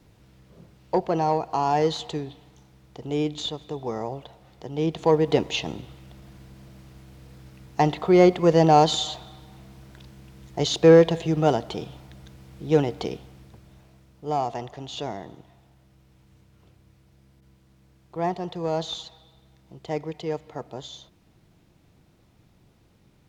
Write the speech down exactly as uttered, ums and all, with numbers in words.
open our eyes to the needs of the world, the need for redemption, and create within us a spirit of humility, unity, love, and concern. Grant unto us integrity of purpose,